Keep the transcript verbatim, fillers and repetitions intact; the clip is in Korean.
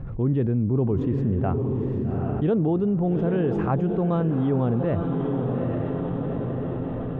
언제든 물어볼 수 있습니다. 이런 모든 봉사를 사 주 동안 이용하는데